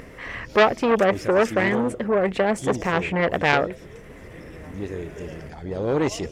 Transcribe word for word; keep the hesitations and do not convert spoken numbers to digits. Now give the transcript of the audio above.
Brought to you by four friends who are just as passionate about